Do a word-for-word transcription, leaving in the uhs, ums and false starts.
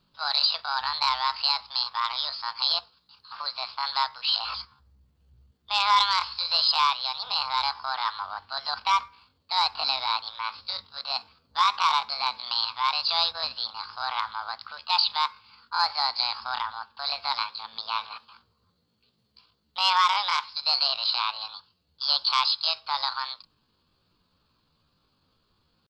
بارش باران در برخی از محورهای استانهای خوزستان و بوشهر. محور مسدود شهریانی محور خرم‌آباد بلدختر تا اطلاع بعدی مسدود بوده و تردد از محور جایگزین خرم‌آباد کوتش و آزادراه خرم‌آباد بلزال انجام می‌گردد. محورهای مسدود غیر شهریانی یک کشگل تالهان